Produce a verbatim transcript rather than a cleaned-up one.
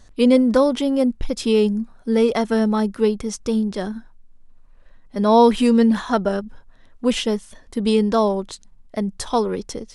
In indulging and pitying lay ever my greatest danger, and all human hubbub wisheth to be indulged and tolerated.